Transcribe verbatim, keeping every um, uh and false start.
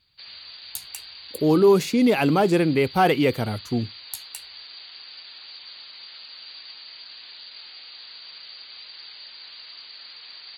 Ƙolo shi ne almajirin da ya fara iya karatu.